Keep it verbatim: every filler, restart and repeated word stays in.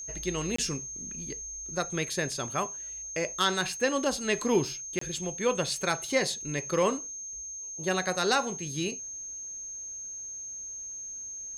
επικοινωνήσουν, that makes sense somehow, ε, ανασταίνοντας νεκρούς και χρησιμοποιώντας στρατιές νεκρών για να καταλάβουν τη γη